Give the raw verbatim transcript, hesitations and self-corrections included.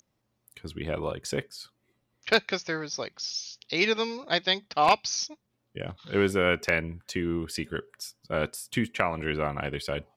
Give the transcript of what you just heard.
Because we had like six. Because there was like eight of them, I think, tops. Yeah, it was a uh, ten, two secrets. Uh, it's two challengers on either side.